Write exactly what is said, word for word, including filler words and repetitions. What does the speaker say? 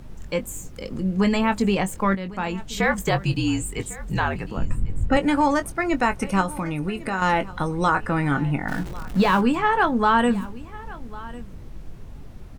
it's when they have to be escorted by sheriff's deputies, it's not a good look. But Nicole, let's bring it back to California. We've got a lot going on here. Yeah, we had a lot of